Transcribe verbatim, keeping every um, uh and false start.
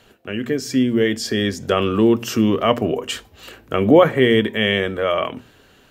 Now you can see where it says download to Apple Watch. Now go ahead and um,